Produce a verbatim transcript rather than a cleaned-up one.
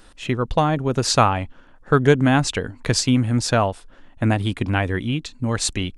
She replied with a sigh, her good master, Cassim himself, and that he could neither eat nor speak.